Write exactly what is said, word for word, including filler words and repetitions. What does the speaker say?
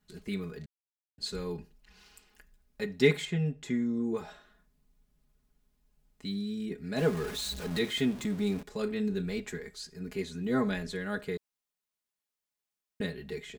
the theme of addiction. So, addiction to the metaverse, addiction to being plugged into the matrix. In the case of the Neuromancer, in our case, internet addiction.